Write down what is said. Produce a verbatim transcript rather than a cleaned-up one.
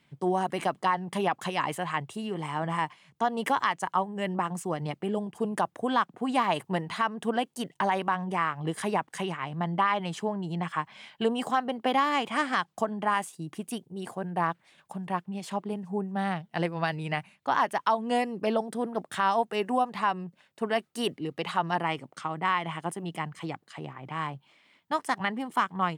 ตัวไปกับการขยับขยายสถานที่อยู่แล้วนะคะตอนนี้ก็อาจจะเอาเงินบางส่วนเนี่ยไปลงทุนกับผู้หลักผู้ใหญ่เหมือนทำธุรกิจอะไรบางอย่างหรือขยับขยายมันได้ในช่วงนี้นะคะหรือมีความเป็นไปได้ถ้าหากคนราศีพิจิกมีคนรักคนรักเนี่ยชอบเล่นหุ้นมากอะไรประมาณนี้นะก็อาจจะเอาเงินไปลงทุนกับเขาไปร่วมทำธุรกิจหรือไปทำอะไรกับเขาได้นะคะก็จะมีการขยับขยายได้นอกจากนั้นพิมพ์ฝากหน่อย